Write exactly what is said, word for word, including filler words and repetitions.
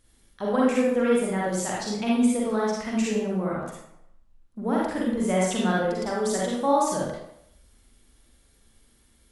I wonder if there is another such in any civilized country in the world. What could have possessed her mother to tell her such a falsehood?